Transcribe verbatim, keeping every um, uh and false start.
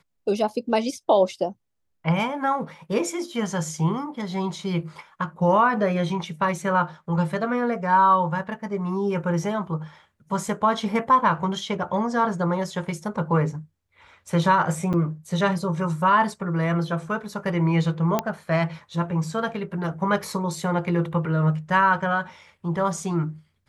eu já fico mais disposta. É, não, esses dias assim que a gente acorda e a gente faz, sei lá, um café da manhã legal, vai pra academia, por exemplo, você pode reparar, quando chega onze horas da manhã, você já fez tanta coisa. Você já, assim, você já resolveu vários problemas, já foi para sua academia, já tomou café, já pensou naquele, na- como é que soluciona aquele outro problema que tá, aquela... Então, assim,